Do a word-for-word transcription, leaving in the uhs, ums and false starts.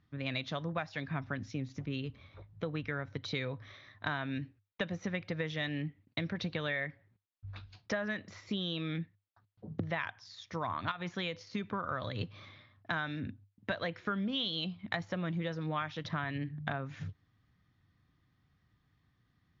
the N H L. The Western Conference seems to be the weaker of the two. Um, the Pacific Division in particular doesn't seem that strong. Obviously, it's super early. Um, but like for me, as someone who doesn't watch a ton of